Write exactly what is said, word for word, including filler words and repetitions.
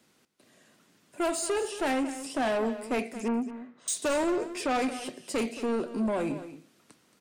prosser llaeth llaw cegddu stow troell teitl moi